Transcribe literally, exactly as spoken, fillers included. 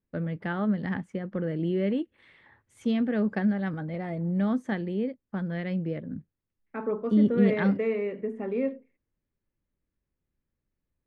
supermercado, me las hacía por delivery, siempre buscando la manera de no salir cuando era invierno. A Y, propósito y de, a- de, de salir,